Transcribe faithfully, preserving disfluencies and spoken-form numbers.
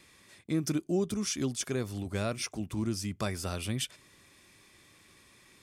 Entre outros, ele descreve lugares, culturas e paisagens